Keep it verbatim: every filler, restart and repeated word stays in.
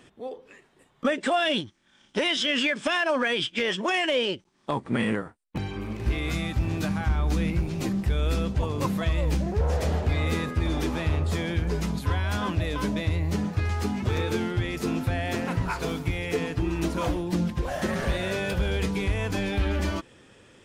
Well, McQueen, this is your final race. Just win it. Oh, Commander. Hitting the highway, a couple of friends with new adventures round every bend. Whether racing fast or getting told.